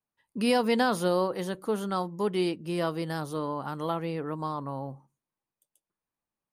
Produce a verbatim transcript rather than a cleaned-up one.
Giovinazzo is a cousin of Buddy Giovinazzo and Larry Romano.